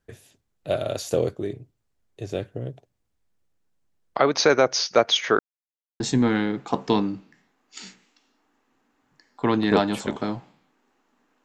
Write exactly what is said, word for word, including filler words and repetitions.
uh, stoically. Is that correct? I would say that's that's true. 관심을 갖던 그런 일 그렇죠. 아니었을까요?